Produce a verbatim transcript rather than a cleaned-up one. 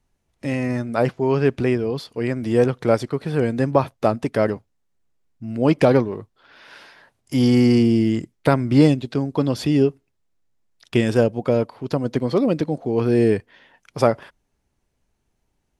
En- hay juegos de Play dos hoy en día, los clásicos que se venden bastante caro, muy caro luego. Y también yo tengo un conocido que en esa época, justamente con solamente con juegos de, o sea,